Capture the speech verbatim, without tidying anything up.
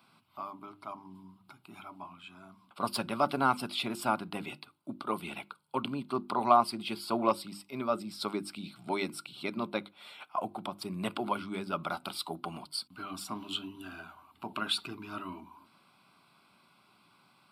A byl tam taky Hrabal, že? V roce devatenáct set šedesát devět u prověrek odmítl prohlásit, že souhlasí s invazí sovětských vojenských jednotek a okupaci nepovažuje za bratrskou pomoc. Byl samozřejmě po Pražském jaru